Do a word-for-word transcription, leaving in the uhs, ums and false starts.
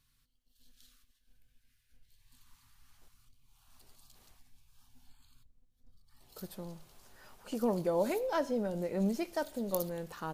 그죠. 혹시 그럼 여행 가시면 음식 같은 거는 다